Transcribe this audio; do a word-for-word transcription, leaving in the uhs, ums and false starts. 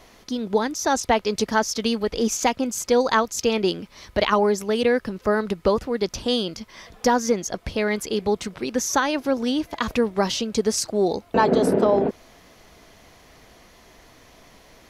taking one suspect into custody with a second still outstanding, but hours later confirmed both were detained. Dozens of parents able to breathe a sigh of relief after rushing to the school. I just told